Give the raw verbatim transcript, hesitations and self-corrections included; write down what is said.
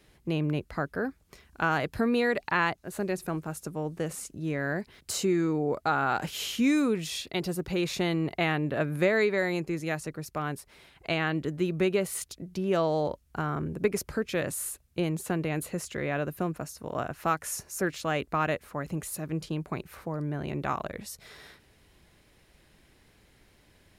named Nate Parker. Uh, it premiered at the Sundance Film Festival this year to uh, huge anticipation and a very, very enthusiastic response. And the biggest deal, um, the biggest purchase in Sundance history out of the film festival. Uh, Fox Searchlight bought it for, I think, seventeen point four million dollars.